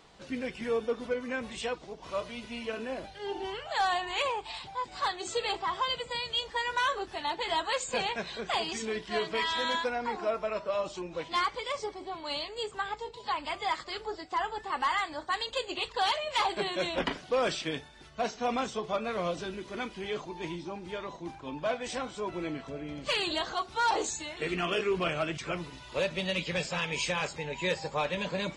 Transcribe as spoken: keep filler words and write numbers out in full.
پینوکیو بگو ببینم دیشب خوب خوابیدی یا نه؟ آره از همیشه بهتر. حالا بذارین این کارو من بکنم پدر باشه. پینوکیو فکر نمی‌کنم این کار برات آسون باشه. نه پدر پدر مهم نیست. من حتی تو جنگل درختای بزرگتر رو با تبر انداختم. این که دیگه کاری نداره. باشه پس تا من صبحانه رو حاضر میکنم تو یه خورده هیزم بیار و خورد کن. بعدش هم صبحونه میخوریم. خیلی خوب باشه. ببین آقای روبای حالا چیکار میکنی؟ خودت میدونی که مثل همیشه از پینوکیو استفاده میکنیم